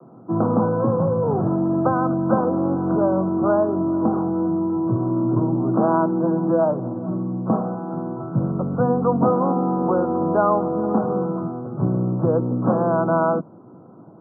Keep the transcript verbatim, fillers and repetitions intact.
A single room with no view, just cannot